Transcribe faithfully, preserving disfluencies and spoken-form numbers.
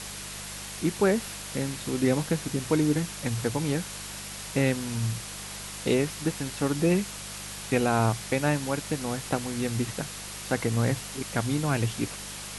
Y pues, en su, digamos que en su tiempo libre, entre comillas, em, es defensor de que la pena de muerte no está muy bien vista, o sea, que no es el camino a elegir.